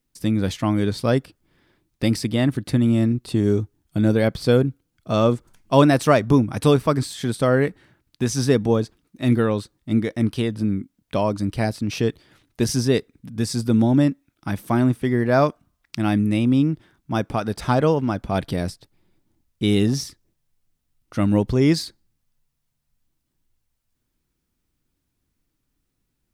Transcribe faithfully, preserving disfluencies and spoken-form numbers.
things I strongly dislike. Thanks again for tuning in to another episode of, oh, and that's right, boom, I totally fucking should have started it. This is it, boys and girls and and kids and dogs and cats and shit. This is it. This is the moment I finally figured it out, and I'm naming my pod. The title of my podcast is, drum roll please,